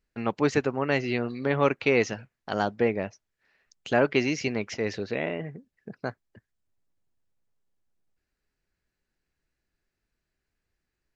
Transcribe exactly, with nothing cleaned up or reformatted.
No pudiste tomar una decisión mejor que esa, a Las Vegas. Claro que sí, sin excesos, ¿eh?